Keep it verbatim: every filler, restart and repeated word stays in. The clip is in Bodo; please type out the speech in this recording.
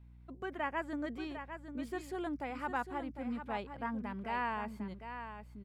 जोबोद रागा जोङोदि बिसोर सोलोंथाइ हाबाफारिफोरनिफ्राय रां दानगासिनो।